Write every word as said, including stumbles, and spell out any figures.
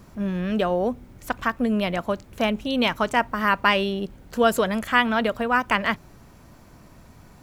อืมเดี๋ยวสักพักนึงเนี่ยเดี๋ยวเขาแฟนพี่เนี่ยเขาจะพาไปทัวร์สวนข้างๆเนาะเดี๋ยวค่อยว่ากันอะ